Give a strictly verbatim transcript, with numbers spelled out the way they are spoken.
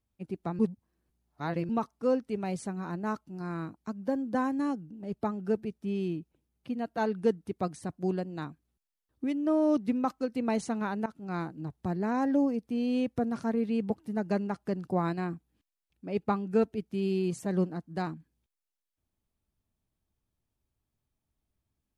iti pamud. Pare makkel ti maysa nga anak nga agdandanag maipanggep iti kinatalged ti pagsapulan na. Wenno di makkel ti maysa nga anak nga napalalo iti panakariribok ti naganak ken kuana. Maipanggep iti salon at da.